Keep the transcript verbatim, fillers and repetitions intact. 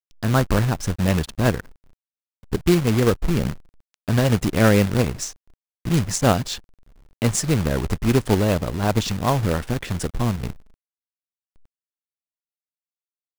I might perhaps have managed better. But being a European, a man of the Aryan race, being such, and sitting there with the beautiful Eva lavishing all her affections upon me,